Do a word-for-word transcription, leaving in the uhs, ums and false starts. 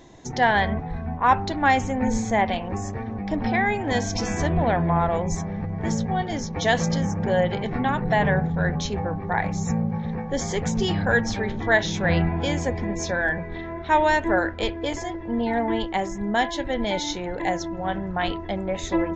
done optimizing the settings. Comparing this to similar models, this one is just as good, if not better, for a cheaper price. The sixty hertz refresh rate is a concern. However, it isn't nearly as much of an issue as one might initially